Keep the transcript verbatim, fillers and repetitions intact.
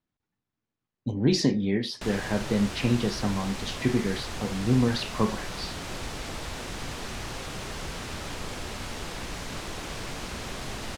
In recent years, there have been changes among distributors of numerous programs.